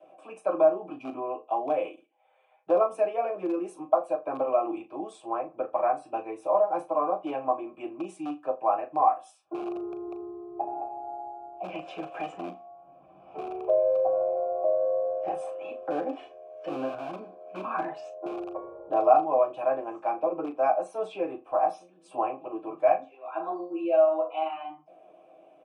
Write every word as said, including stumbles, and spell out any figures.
Netflix terbaru berjudul Away. Dalam serial yang dirilis empat September lalu itu, Swank berperan sebagai seorang astronot yang memimpin misi ke planet Mars. I got you a present. That's the Earth, the Moon, Mars. Dalam wawancara dengan kantor berita Associated Press, Swank menuturkan, I'm a Leo and